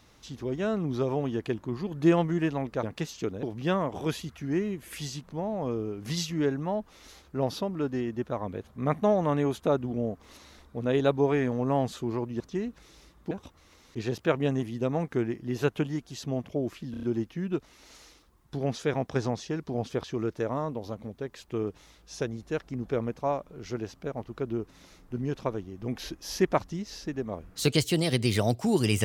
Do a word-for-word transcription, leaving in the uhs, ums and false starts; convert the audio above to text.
Citoyens, nous avons il y a quelques jours déambulé dans le quartier un questionnaire pour bien resituer physiquement, euh, visuellement l'ensemble des, des paramètres. Maintenant, on en est au stade où on, on a élaboré, on lance aujourd'hui le quartier. Pour, et j'espère bien évidemment que les, les ateliers qui se monteront au fil de l'étude pourront se faire en présentiel, pourront se faire sur le terrain dans un contexte sanitaire qui nous permettra, je l'espère en tout cas, de, de mieux travailler. Donc c'est parti, c'est démarré. Ce questionnaire est déjà en cours et les